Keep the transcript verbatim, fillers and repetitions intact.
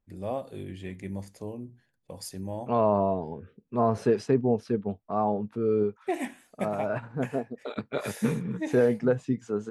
Là, euh, j'ai Game of Thrones, forcément. Ah, non, c'est c'est bon, c'est bon. Ah, on peut. euh, C'est un classique, ça.